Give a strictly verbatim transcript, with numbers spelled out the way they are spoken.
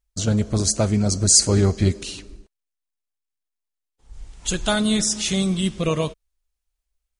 że nie pozostawi nas bez swojej opieki. Czytanie z księgi proroka